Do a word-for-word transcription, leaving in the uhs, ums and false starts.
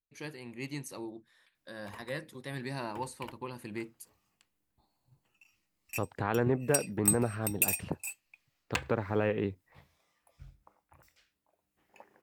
شويه انجريدينتس او آه، حاجات وتعمل بيها وصفه وتاكلها في البيت. طب تعالى نبدأ بإن أنا هعمل أكلة. تقترح عليا إيه؟